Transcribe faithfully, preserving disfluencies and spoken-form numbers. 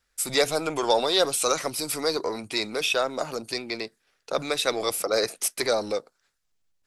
في دي يا فندم ب اربعمية، بس عليها خمسين في المية تبقى ب ميتين. ماشي يا عم، احلى ميتين جنيه. طب ماشي يا مغفل، اهي اتكل على الله.